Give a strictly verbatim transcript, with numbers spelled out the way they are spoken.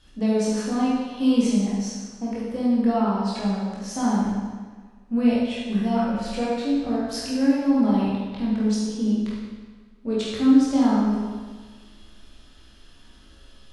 There was a slight haziness, like a thin gauze drawn over the sun, which, without obstructing or obscuring the light, tempers the heat, which comes down with